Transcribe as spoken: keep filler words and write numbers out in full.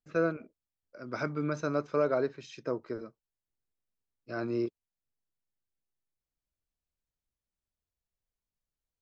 مثلا بحب مثلا اتفرج عليه في الشتاء وكده يعني.